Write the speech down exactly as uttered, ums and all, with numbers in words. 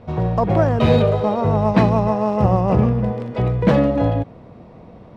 a brand new heart.